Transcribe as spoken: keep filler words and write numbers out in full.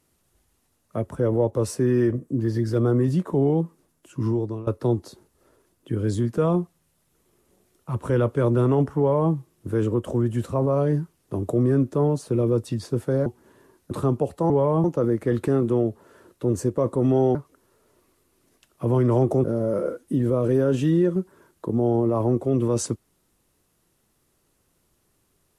Après avoir passé des examens médicaux, toujours dans l'attente du résultat. Après la perte d'un emploi, vais-je retrouver du travail? Dans combien de temps cela va-t-il se faire? Être important avec quelqu'un dont on ne sait pas comment, avant une rencontre, euh, il va réagir, comment la rencontre va se